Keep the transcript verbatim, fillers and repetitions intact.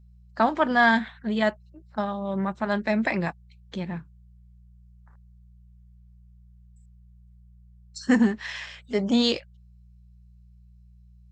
Kamu pernah lihat eh, makanan pempek nggak? Kira. Jadi